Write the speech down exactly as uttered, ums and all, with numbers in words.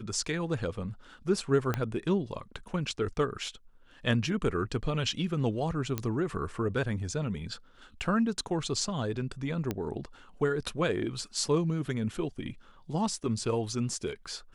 to scale the heaven, this river had the ill luck to quench their thirst, and Jupiter, to punish even the waters of the river for abetting his enemies, turned its course aside into the underworld, where its waves, slow-moving and filthy, lost themselves in Styx,